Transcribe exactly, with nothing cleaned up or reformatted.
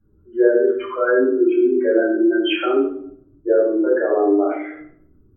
Güzel bir Tugay'ın öcünün qələmindən çıxan yadında qalanlar.